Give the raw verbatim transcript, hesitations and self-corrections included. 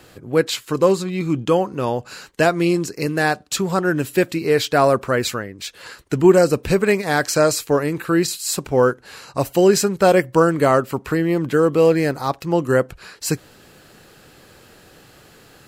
which for those of you who don't know, that means in that two hundred fifty-ish dollar price range. The boot has a pivoting access for increased support, a fully synthetic burn guard for premium durability and optimal grip,